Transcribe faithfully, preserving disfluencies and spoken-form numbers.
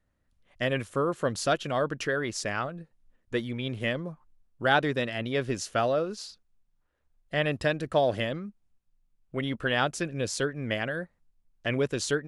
and infer from such an arbitrary sound that you mean him rather than any of his fellows, and intend to call him when you pronounce it in a certain manner and with a certain